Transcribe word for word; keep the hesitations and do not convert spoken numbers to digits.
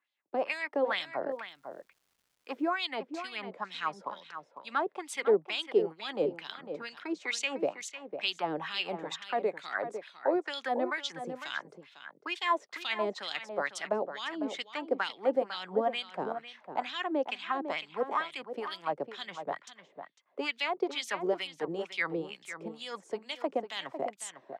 by Erica Lamberg. If you're in a two-income household, you might consider banking one income to increase your savings, pay down high-interest credit cards, or build an emergency fund. We've asked financial experts about why you should think about living on one income and how to make it happen without it feeling like a punishment. The advantages of living beneath your means can yield significant benefits,